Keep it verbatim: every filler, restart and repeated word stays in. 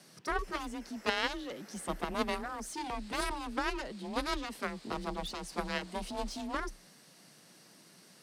Top pour les équipages, qui cette année verront aussi le dernier vol du Mirage F un. L'avion de chasse fera définitivement